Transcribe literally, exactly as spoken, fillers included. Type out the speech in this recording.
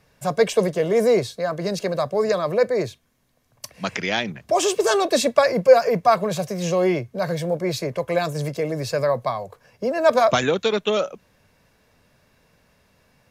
Θα παίξει το Βικελίδης για να πηγαίνεις και με τα πόδια να βλέπεις. Μακριά είναι. Πόσες πιθανότητες υπά, υπά, υπάρχουν σε αυτή τη ζωή να χρησιμοποιήσει το Κλεάνθης Βικελίδης έδρα ο ΠΑΟΚ? Είναι ένα... Παλιότερο το...